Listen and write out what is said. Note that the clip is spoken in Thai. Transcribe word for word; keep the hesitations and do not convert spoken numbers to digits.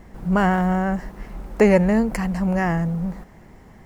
มาเตือนเรื่องการทำงาน